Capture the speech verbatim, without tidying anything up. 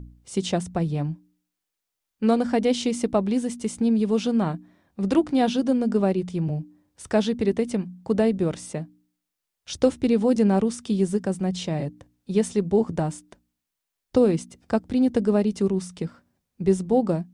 сейчас поем». Но находящаяся поблизости с ним его жена вдруг неожиданно говорит ему: «Скажи перед этим, куда и бёрся», что в переводе на русский язык означает «если Бог даст». То есть, как принято говорить у русских, без Бога